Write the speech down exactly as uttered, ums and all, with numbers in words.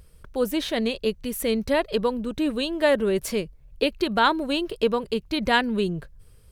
পজিশনে একটি সেন্টার এবং দুটি উইঙ্গার রয়েছে, একটি বাম উইং এবং একটি ডান উইং।